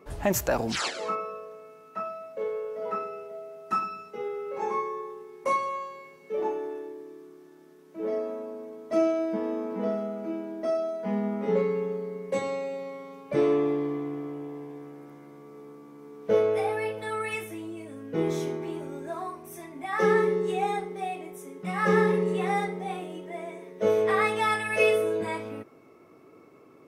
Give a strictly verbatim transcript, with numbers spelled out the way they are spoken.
Heinz darum.